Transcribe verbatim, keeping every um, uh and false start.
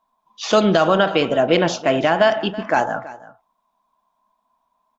Són de bona pedra ben escairada i picada.